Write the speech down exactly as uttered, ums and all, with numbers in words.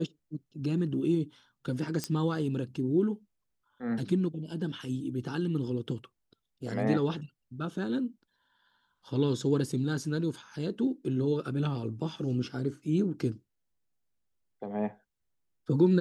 جامد وايه. وكان في حاجه اسمها وعي مركبه له، امم اكنه بني ادم حقيقي بيتعلم من غلطاته. يعني دي لو تمام. واحده بقى فعلا، خلاص هو راسم لها سيناريو في حياته اللي هو قابلها على البحر ومش عارف ايه وكده. تمام. فجم